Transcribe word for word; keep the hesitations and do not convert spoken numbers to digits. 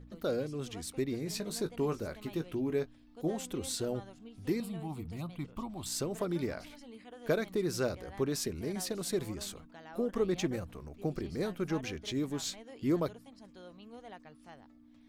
trinta anos de experiência no setor da arquitetura, construção, desenvolvimento e promoção familiar. Caracterizada por excelência no serviço, comprometimento no cumprimento de objetivos e uma